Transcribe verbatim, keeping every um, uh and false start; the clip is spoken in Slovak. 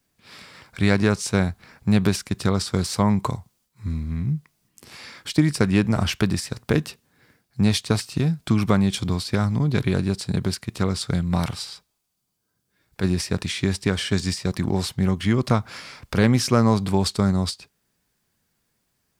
Riadiace nebeské teleso je slnko. Mhm. štyridsaťjeden až päťdesiatpäť. Nešťastie, túžba niečo dosiahnuť a riadiace nebeské teleso je Mars. päťdesiaty šiesty až šesťdesiaty ôsmy rok života. Premyslenosť, dôstojnosť.